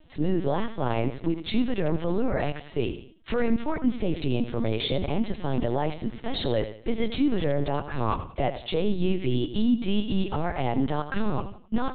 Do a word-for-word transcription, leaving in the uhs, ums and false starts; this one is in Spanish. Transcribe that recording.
Smooth laugh lines with Juvederm Velour X C. For important safety information and to find a licensed specialist, visit Juvederm dot com. That's J U V E D E R M dot com. Not